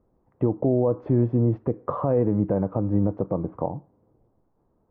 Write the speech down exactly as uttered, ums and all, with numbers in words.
旅行は中止にして帰るみたいな感じになっちゃったんですか？